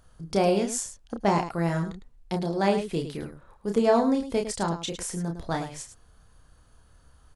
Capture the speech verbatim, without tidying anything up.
A dais, a background, and a lay figure were the only fixed objects in the place.